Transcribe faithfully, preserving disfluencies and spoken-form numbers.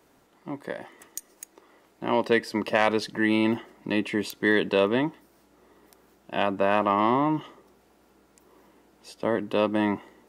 Okay, now we'll take some Caddis Green Nature Spirit dubbing, add that on, start dubbing